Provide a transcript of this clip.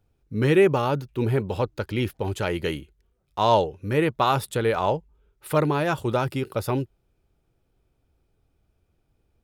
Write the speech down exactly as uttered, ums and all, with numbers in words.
میرے بعد تمہیں بہت تکلیف پہنچائی گئی، آؤ میرے پاس چلے آؤ، فرمایا خدا کی قسم